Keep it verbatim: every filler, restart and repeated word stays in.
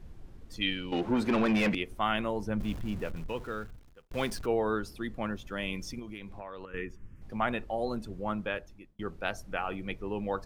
to who's going to win the N B A Finals, M V P Devin Booker, the point scorers, three-pointers drained, single-game parlays. Combine it all into one bet to get your best value, make it a little more